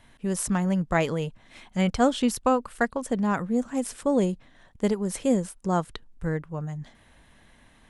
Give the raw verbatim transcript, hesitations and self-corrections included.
He was smiling brightly, and until she spoke, Freckles had not realized fully that it was his loved bird woman.